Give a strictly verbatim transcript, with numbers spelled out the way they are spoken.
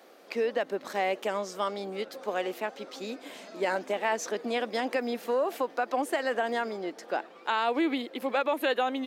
queue d'à peu près quinze à vingt minutes pour aller faire pipi. Il y a intérêt à se retenir bien comme il faut. Il ne faut pas penser à la dernière minute, quoi. Ah oui, oui, il ne faut pas penser à la dernière minute.